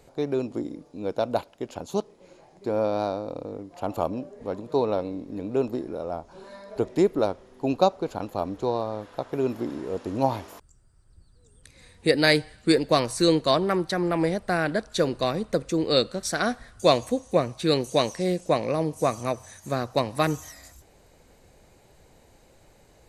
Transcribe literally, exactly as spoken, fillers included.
Cái đơn vị người ta đặt cái sản xuất uh, sản phẩm và chúng tôi là những đơn vị là, là trực tiếp là cung cấp cái sản phẩm cho các cái đơn vị ở tỉnh ngoài. Hiện nay, huyện Quảng Xương có năm trăm năm mươi héc ta đất trồng cói tập trung ở các xã Quảng Phúc, Quảng Trường, Quảng Khê, Quảng Long, Quảng Ngọc và Quảng Văn.